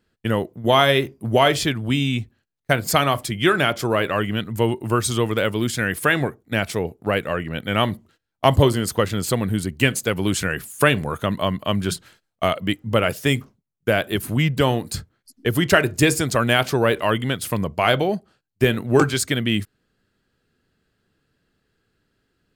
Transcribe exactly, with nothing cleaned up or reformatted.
you know, why why should we kind of sign off to your natural right argument vo- versus over the evolutionary framework natural right argument? And I'm I'm posing this question as someone who's against evolutionary framework. I'm I'm I'm just, uh, be, but I think that if we don't, if we try to distance our natural right arguments from the Bible, then we're just going to be